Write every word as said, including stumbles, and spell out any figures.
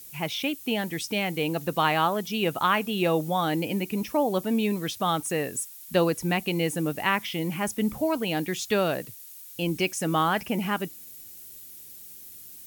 has shaped the understanding of the biology of I D O one in the control of immune responses, though its mechanism of action has been poorly understood. Indiximod can have a